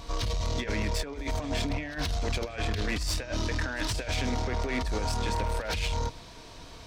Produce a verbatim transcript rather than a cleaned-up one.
You have a utility function here, which allows you to reset the current session quickly to a, just a fresh